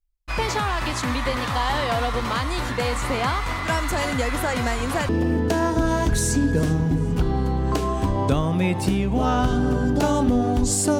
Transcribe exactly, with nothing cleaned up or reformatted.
스페셜하게 준비되니까요. 여러분 많이 기대해주세요. 그럼 저희는 여기서 이만 인사. Par accident, dans mes tiroirs, dans mon sol.